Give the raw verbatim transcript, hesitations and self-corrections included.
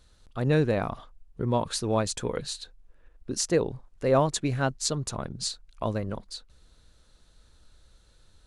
"I know they are," remarks the wise tourist, "but still, they are to be had sometimes, are they not?"